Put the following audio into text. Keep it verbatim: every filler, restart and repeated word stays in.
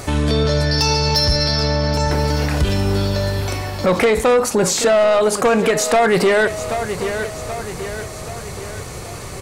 Okay, folks, let's uh, let's go ahead and get started here.